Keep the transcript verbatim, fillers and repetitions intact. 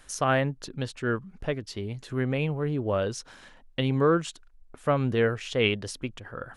signed Mister Peggotty to remain where he was, and emerged from their shade to speak to her.